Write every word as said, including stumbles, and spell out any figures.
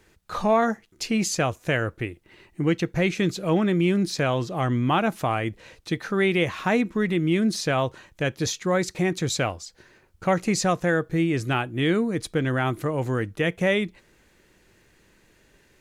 C A R T-cell therapy, in which a patient's own immune cells are modified to create a hybrid immune cell that destroys cancer cells. C A R T-cell therapy is not new. It's been around for over a decade.